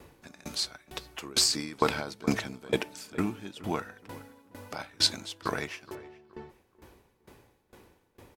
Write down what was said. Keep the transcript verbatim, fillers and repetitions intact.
and insight to receive what has been conveyed through his word by his inspiration.